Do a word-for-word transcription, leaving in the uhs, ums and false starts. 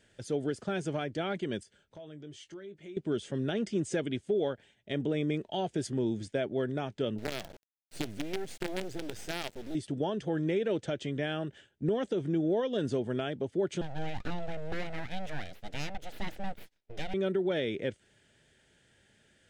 over his classified documents, calling them stray papers from nineteen seventy-four and blaming office moves that were not done well. Severe storms in the south, at least one tornado touching down north of New Orleans overnight, but fortunately only minor injuries. The damage assessments getting underway at